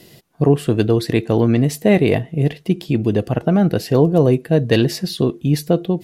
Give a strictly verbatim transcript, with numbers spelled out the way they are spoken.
Rusų vidaus reikalų ministerija ir tikybų departamentas ilgą laiką delsė su įstatų